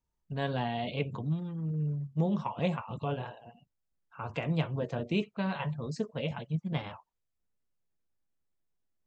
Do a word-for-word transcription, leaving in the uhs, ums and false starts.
nên là em cũng muốn hỏi họ coi là họ cảm nhận về thời tiết có ảnh hưởng sức khỏe họ như thế nào.